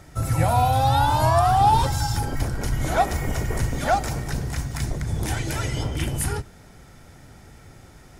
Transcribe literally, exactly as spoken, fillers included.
よーしよっよっ